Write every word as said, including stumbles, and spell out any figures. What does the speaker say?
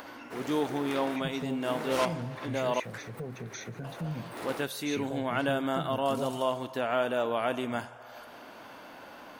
وجوه يومئذ ناظرة إلى ربها. وتفسيره على ما أراد الله تعالى وعلمه.